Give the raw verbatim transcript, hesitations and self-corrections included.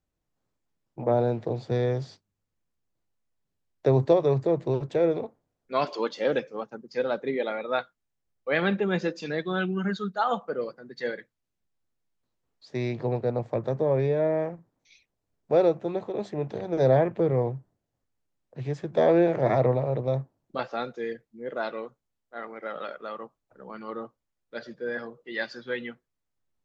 Vale, entonces, ¿te gustó? ¿Te gustó? Estuvo chévere, ¿no? No, estuvo chévere, estuvo bastante chévere la trivia, la verdad. Obviamente me decepcioné con algunos resultados, pero bastante chévere. Sí, como que nos falta todavía. Bueno, esto no es conocimiento general, pero es que sí estaba bien raro, la verdad. Bastante, muy raro. Claro, muy raro, la verdad, bro. Pero bueno, bro, así te dejo, que ya hace sueño.